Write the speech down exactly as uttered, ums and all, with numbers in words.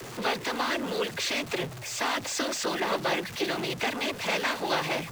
वर्तमान मूल क्षेत्र सात सौ सोलह वर्ग किलोमीटर में फैला हुआ है।